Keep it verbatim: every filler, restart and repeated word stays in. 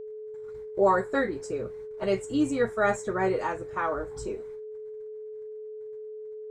or thirty-two, and it's easier for us to write it as a power of two.